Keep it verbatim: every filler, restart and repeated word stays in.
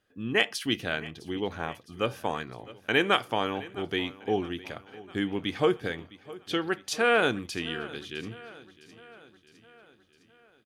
Next weekend, Next we will have the final. And in that final will be Ulrika, who will be hoping to return to Eurovision